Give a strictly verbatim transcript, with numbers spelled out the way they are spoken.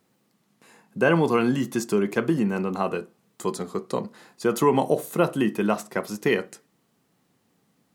Däremot har den lite större kabin än den hade tjugo sjutton. Så jag tror de har offrat lite lastkapacitet.